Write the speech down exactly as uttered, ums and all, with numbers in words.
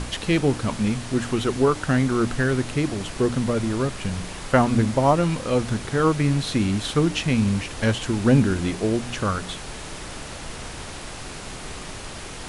cable company, which was at work trying to repair the cables broken by the eruption, found the bottom of the Caribbean Sea so changed as to render the old charts.